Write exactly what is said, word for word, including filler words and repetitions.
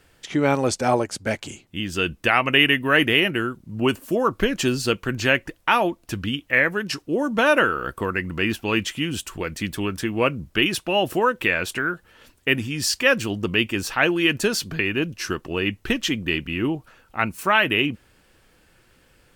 Q analyst Alex Becky. He's a dominating right-hander with four pitches that project out to be average or better, according to Baseball H Q's twenty twenty-one baseball forecaster, and he's scheduled to make his highly anticipated triple A pitching debut on Friday.